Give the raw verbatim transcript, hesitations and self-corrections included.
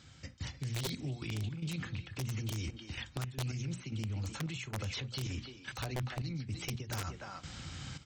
브이오에이 문진 크기도 되는 게 완전 내림 생기용으로 삼 주 쉬고다 첩지 다른 관인 입이 세 개다.